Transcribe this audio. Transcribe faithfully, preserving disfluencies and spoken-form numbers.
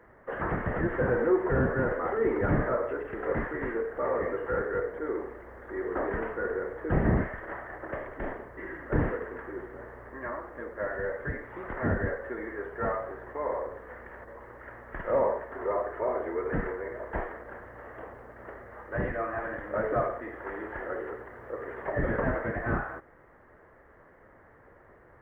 You said a new paragraph three. I thought this was a three that followed the paragraph two. See, it would be in paragraph two. That's what confused me. No, it's new paragraph three. Keep paragraph two. You just dropped this clause. Oh, you dropped the clause. You wouldn't think anything else. Then you don't have anything I thought peaceful use. Okay. It's never going to happen.